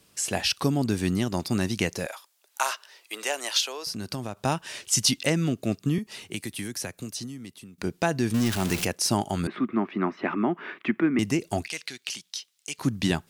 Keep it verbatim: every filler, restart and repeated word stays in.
slash comment devenir dans ton navigateur. Ah, une dernière chose, ne t'en va pas, si tu aimes mon contenu et que tu veux que ça continue mais tu ne peux pas devenir un des quatre cents en me soutenant financièrement, tu peux m'aider en quelques clics. Écoute bien,